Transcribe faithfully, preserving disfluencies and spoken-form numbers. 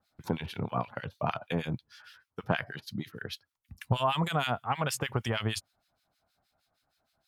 finish in a wild card spot and the Packers to be first. Well, I'm gonna I'm gonna stick with the obvious